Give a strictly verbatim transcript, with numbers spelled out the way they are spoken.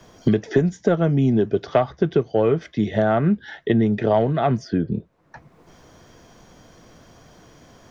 Mit finsterer Miene betrachtete Rolf die Herren in den grauen Anzügen.